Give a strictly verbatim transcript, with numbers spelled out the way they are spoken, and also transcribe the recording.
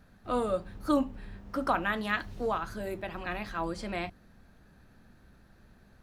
เออคือคือก่อนหน้านี้กูอะเคยไปทำงานให้เขาใช่ไหม